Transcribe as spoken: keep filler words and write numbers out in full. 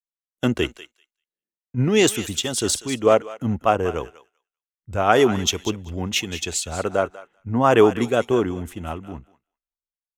Întâi, nu e suficient să spui doar îmi pare rău. Da, e un început bun și necesar, dar nu are obligatoriu un final bun.